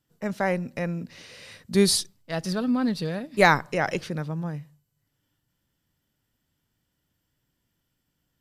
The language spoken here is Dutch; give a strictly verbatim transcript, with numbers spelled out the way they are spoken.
en fijn. En dus... Ja, het is wel een mannetje, hè? Ja, ja, ik vind dat wel mooi.